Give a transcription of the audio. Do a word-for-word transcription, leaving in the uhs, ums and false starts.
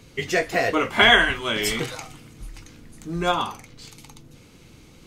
Eject head. But apparently... not.